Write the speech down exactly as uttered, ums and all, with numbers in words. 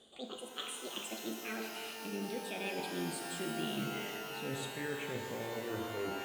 Prefix is ex, the X which means out, and then ducere, which means to be. So spiritual father.